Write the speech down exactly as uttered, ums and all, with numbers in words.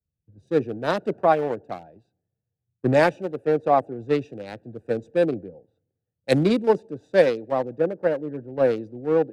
the decision not to prioritize the National Defense Authorization Act and defense spending bills. And needless to say, while the Democrat leader delays, the world